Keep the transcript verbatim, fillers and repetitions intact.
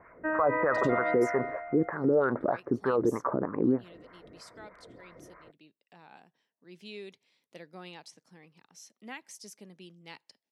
Five to have conversation. You have to learn for us to build an economy. We have that need to be scrubbed, regs that need to be uh, reviewed, that are going out to the clearinghouse. Next is going to be net